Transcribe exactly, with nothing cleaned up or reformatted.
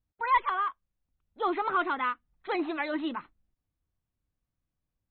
不要吵了，有什么好吵的？专心玩游戏吧。